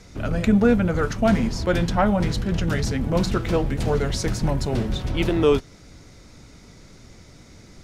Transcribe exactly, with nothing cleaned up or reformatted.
and they can live into their twenties, but in Taiwanese pigeon racing, most are killed before they're six months old. Even those